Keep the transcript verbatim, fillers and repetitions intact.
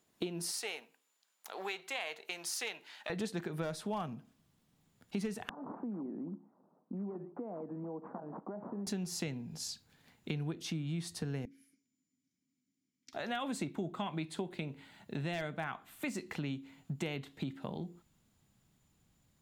in sin. We're dead in sin. Uh, just look at verse one. He says, "As for you, you were dead in your transgressions and sins, in which you used to live." Uh, now, obviously, Paul can't be talking there about physically dead people.